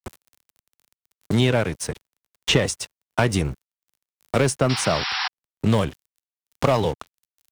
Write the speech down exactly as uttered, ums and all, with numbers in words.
Нейрорыцарь. Часть один. Рестанцаут. ноль. Пролог.